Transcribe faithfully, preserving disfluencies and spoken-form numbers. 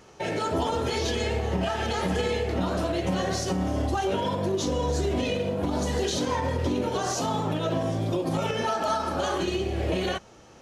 Et de protéger la liberté, notre maîtresse, soyons toujours unis dans cette chaîne qui nous rassemble contre la barbarie et la